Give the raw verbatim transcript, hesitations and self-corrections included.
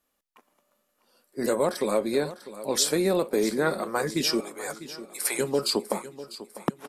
Llavors l'àvia els feia la paella amb all i julivert i feia un bon sopar.